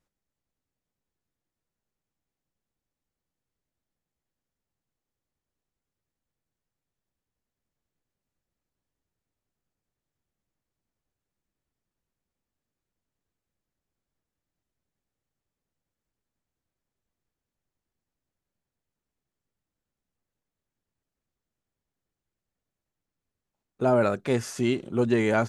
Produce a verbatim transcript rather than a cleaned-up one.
La verdad que sí, lo llegué a